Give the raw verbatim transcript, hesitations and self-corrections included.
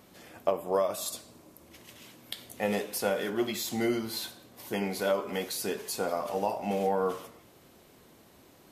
of rust, and it uh, it really smooths things out, makes it uh, a lot more